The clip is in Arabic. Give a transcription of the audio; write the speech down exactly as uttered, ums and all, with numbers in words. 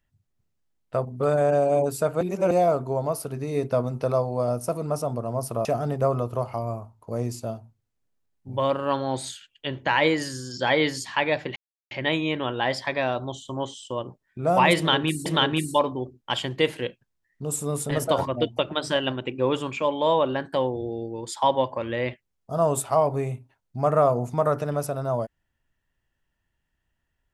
طب آه، سفرية اللي جوا مصر دي، طب انت لو هتسافر مثلا برا مصر شو أنهي دولة تروحها كويسة؟ بره مصر انت عايز عايز حاجة في الحنين، ولا عايز حاجة نص نص، ولا لا، نص وعايز مع مين نص. مع مين برضو عشان تفرق؟ نص نص انت مثلا. وخطيبتك مثلا لما تتجوزوا ان شاء الله، ولا انت واصحابك، ولا ايه؟ أنا وأصحابي مرة، وفي مرة تانية مثلا أنا